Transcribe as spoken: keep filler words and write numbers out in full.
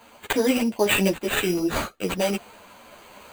Korean portion of the shoes is manufactured